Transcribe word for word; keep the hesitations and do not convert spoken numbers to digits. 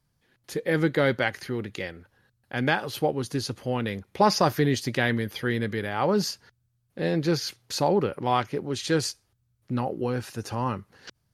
to ever go back through it again. And that's what was disappointing. Plus, I finished the game in three and a bit hours and just sold it. Like, it was just not worth the time.